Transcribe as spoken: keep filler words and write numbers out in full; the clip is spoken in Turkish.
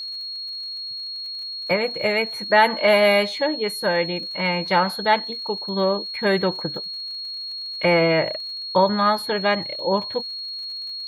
Evet, evet. Ben eee, şöyle söyleyeyim eee, Cansu, ben ilkokulu köyde okudum. Eee, ondan sonra ben orta